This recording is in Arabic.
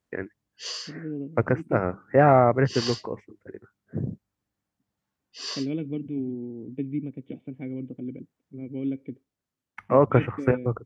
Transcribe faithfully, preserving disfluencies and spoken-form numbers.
يعني فكستها، هي عملت النوك اصلا تقريبا. خلي بالك برضو البيك دي ما كانتش احسن حاجه برضو، خلي بالك انا بقول لك كده. اه كشخصيه بقى